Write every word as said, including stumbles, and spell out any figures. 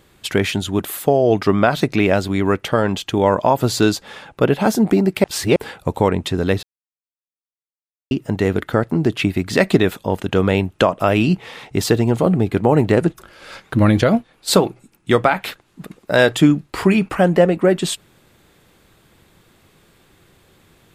registrations would fall dramatically as we returned to our offices, but it hasn't been the case yet, according to the latest. And David Curtin, the chief executive of the domain .ie, is sitting in front of me. Good morning, David. Good morning, Joe. So, you're back uh, to pre-pandemic registration.